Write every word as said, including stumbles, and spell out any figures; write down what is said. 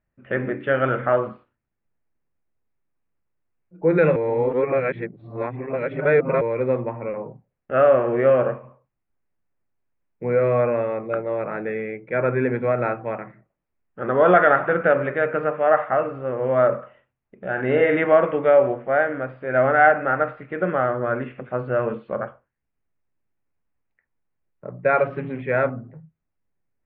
تحب تشغل الحظ؟ كل رضا غاشي صح، رضا غاشي بقى يبقى رضا البحراوي. اه، ويارا. ويارا، الله ينور عليك، يارا دي اللي بتولع الفرح. انا بقول لك، انا حضرت قبل كده كذا فرح حظ. هو يعني ايه ليه برضه جو، فاهم؟ بس لو انا قاعد مع نفسي كده ما ماليش في الحظ قوي الصراحه. طب تعرف سمسم شهاب؟